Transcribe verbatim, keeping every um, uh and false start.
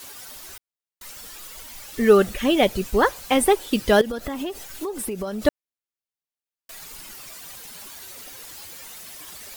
ৰ'দ ঘাই ৰাতিপুৱা এজাক শীতল বতাহে মোক জীৱন্ত